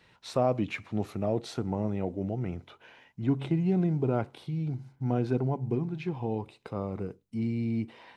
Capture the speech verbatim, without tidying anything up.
sabe? Tipo, no final de semana, em algum momento. E eu queria lembrar aqui, mas era uma banda de rock, cara. E